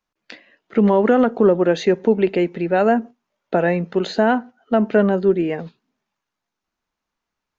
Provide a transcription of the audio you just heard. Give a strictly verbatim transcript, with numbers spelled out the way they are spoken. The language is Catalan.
Promoure la col·laboració pública i privada per a impulsar l'emprenedoria.